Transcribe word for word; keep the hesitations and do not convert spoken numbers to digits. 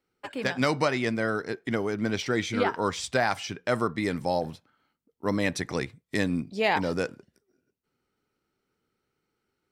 that, that nobody in their you know administration yeah. or, or staff should ever be involved romantically in yeah. you know that.